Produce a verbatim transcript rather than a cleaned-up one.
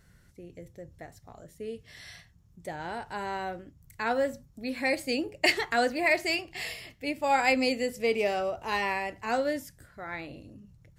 is the best policy. Duh. Um, I was rehearsing. I was rehearsing before I made this video, and I was crying.